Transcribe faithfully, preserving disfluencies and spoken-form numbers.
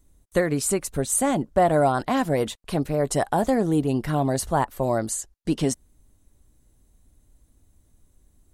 thirty-six percent better on average compared to other leading commerce platforms. Because